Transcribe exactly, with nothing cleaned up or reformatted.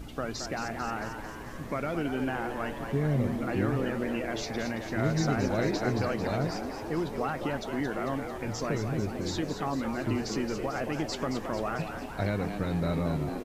It's probably sky high. But other than that, like, yeah, I don't really have any estrogenic uh, side effects. I feel like it was black. Yeah, it's weird. I don't. It's like super common that dude sees it. I think it's from the prolactin. I had a friend that um.